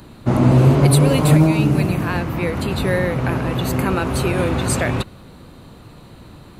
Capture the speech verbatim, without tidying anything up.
It's really triggering when you have your teacher uh, just come up to you and just start